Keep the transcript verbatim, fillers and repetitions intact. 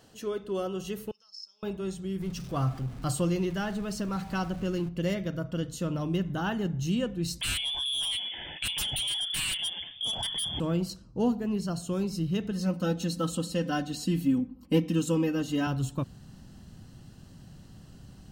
vinte e oito anos de fundação em dois mil e vinte e quatro. A solenidade vai ser marcada pela entrega da tradicional medalha Dia do Estado, organizações e representantes da sociedade civil. Entre os homenageados com a